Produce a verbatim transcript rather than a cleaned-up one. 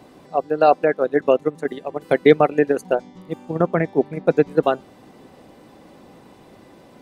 आपल्याला आपल्या टॉयलेट बाथरूमसाठी आपण खड्डे मारलेले असतात. हे पूर्णपणे कोकणी पद्धतीचं बांध